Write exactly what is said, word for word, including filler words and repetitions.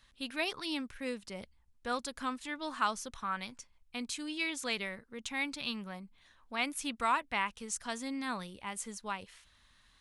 He greatly improved it, built a comfortable house upon it, and two years later returned to England, whence he brought back his cousin Nellie as his wife.